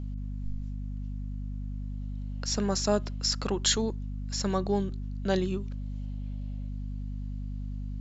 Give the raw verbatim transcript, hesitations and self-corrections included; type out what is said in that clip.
самосад скручу самогон налью